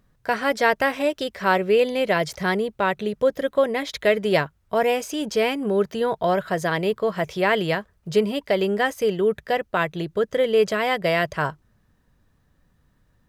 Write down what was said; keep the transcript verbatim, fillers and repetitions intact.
कहा जाता है कि खारवेल ने राजधानी पाटलिपुत्र को नष्ट कर दिया और ऐसी जैन मूर्तियों और खज़ाने को हथिया लिया जिन्हें कलिंगा से लूट कर पाटलिपुत्र ले जाया गया था।